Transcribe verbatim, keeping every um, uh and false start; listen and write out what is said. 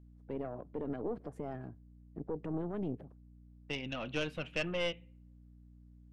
pero pero me gusta, o sea, me encuentro muy bonito. Sí, no, yo al surfear me,